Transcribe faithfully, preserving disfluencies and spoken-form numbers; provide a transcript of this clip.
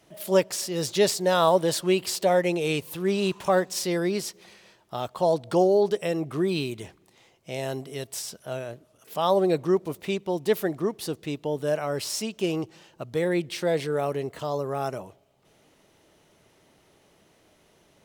Netflix is just now, this week, starting a three-part series uh, called Gold and Greed. And it's uh, following a group of people, different groups of people, that are seeking a buried treasure out in Colorado.